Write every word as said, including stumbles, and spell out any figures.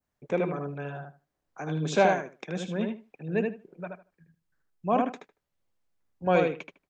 بيتكلم عن عن المساعد، كان اسمه ايه؟ كان نت لا مارك مايك